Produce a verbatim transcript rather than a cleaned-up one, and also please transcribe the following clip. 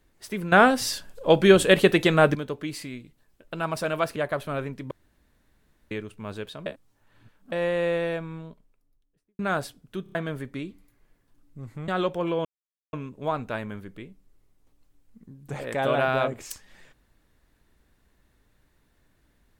Steve Nash, ο οποίος έρχεται και να αντιμετωπίσει, να μας ανεβάσει και για κάψιμα να δίνει την μπάλα που μαζέψαμε. Ε, Steve Nash, two-time εμ βι πι. Mm-hmm. Μυαλό πολλών, one-time εμ βι πι. Καλά, ε, τώρα... εντάξει.